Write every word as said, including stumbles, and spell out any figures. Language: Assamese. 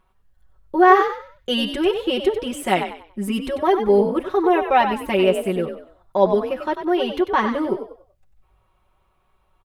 ৱাহ! এইটোৱেই সেইটো টি-চাৰ্ট যিটো মই বহুত সময়ৰ পৰা বিচাৰি আছিলোঁ। অৱশেষত মই এইটো পালোঁ।